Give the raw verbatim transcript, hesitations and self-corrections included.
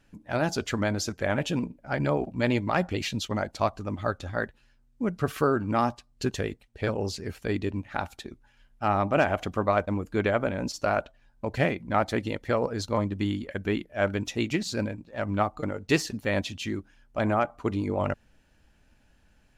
And that's a tremendous advantage. And I know many of my patients, when I talk to them heart to heart, would prefer not to take pills if they didn't have to. Uh, but I have to provide them with good evidence that, okay, not taking a pill is going to be advantageous, and I'm not going to disadvantage you by not putting you on a